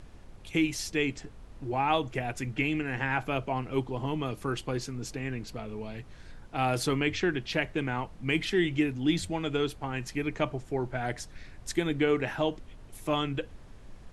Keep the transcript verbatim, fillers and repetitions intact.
K-State Wildcats, a game and a half up on Oklahoma, first place in the standings, by the way. Uh, so make sure to check them out. Make sure you get at least one of those pints. Get a couple four packs. It's going to go to help fund